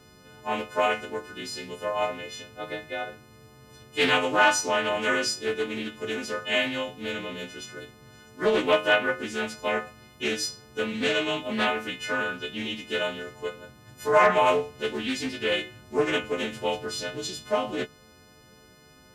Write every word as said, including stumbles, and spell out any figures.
on the product that we're producing with our automation. Okay, got it. Okay, now the last line on there is, that we need to put in is our annual minimum interest rate. Really what that represents, Clark, is the minimum amount of return that you need to get on your equipment. For our model that we're using today, we're going to put in twelve percent, which is probably